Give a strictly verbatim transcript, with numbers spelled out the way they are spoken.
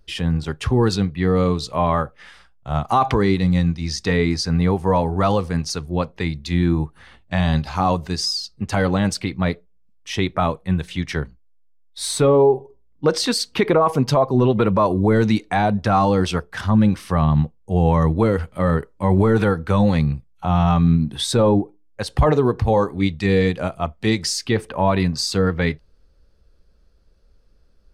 or tourism bureaus are uh, operating in these days, and the overall relevance of what they do and how this entire landscape might shape out in the future. So let's just kick it off and talk a little bit about where the ad dollars are coming from, or where or or where they're going. Um, so as part of the report, we did a, a big Skift audience survey.